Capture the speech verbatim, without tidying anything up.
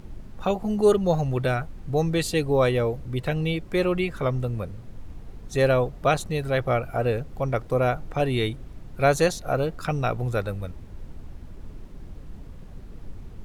फावखुंगुर महमूदआ बम्बे से गवायाव बिथांनि पेर'डी खालामदोंमोन, जेराव बासनि ड्राइभार आरो कन्डाक्टरा फारियै राजेश आरो खान्ना बुंजादोंमोन।